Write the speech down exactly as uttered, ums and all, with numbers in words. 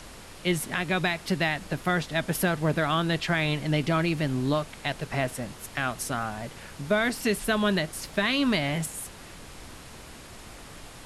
is I go back to that, the first episode where they're on the train and they don't even look at the peasants outside, versus someone that's famous